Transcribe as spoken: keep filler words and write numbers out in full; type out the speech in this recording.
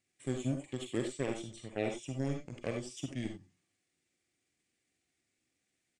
versucht, das Beste aus uns herauszuholen und alles zu geben.